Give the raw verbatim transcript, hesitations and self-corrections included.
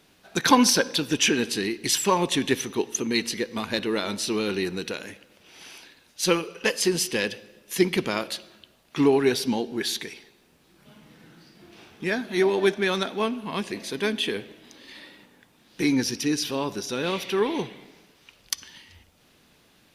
The concept of the Trinity is far too difficult for me to get my head around so early in the day. So let's instead think about glorious malt whiskey. Yeah, are you all with me on that one? I think so, don't you? Being as it is Father's Day after all.